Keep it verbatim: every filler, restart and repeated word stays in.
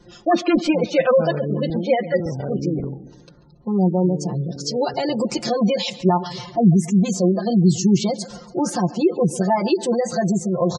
واش كنتي عروضك تبغي تمشي هكا تسكوتيه وانا هذا ما تعلقت. وانا قلت لك غندير حفله غنلبس البيسه ولا غنلبس جوجات وصافي وصغاريت والناس غادي يسمعوا